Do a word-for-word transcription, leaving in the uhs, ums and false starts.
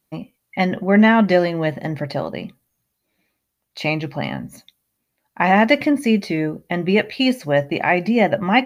And we're now dealing with infertility. Change of plans. I had to concede to and be at peace with the idea that my